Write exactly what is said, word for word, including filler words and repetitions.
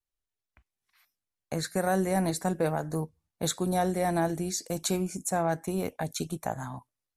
Ezkerraldean estalpe bat du, eskuinaldean aldiz etxebizitza bati atxikita dago.